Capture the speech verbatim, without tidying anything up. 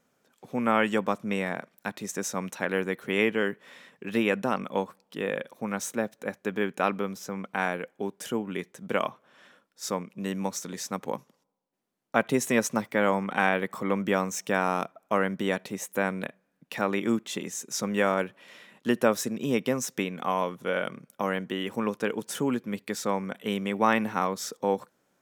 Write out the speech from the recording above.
Hon har jobbat med artister som Tyler the Creator redan och eh, hon har släppt ett debutalbum som är otroligt bra, som ni måste lyssna på. Artisten jag snackar om är colombianska R and B-artisten Kali Uchis som gör lite av sin egen spin av eh, R and B. Hon låter otroligt mycket som Amy Winehouse och